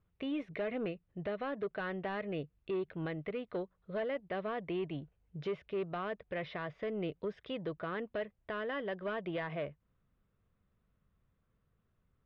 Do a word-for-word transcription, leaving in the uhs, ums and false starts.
तीसगढ़ में दवा दुकानदार ने एक मंत्री को गलत दवा दे दी, जिसके बाद प्रशासन ने उसकी दुकान पर ताला लगवा दिया है।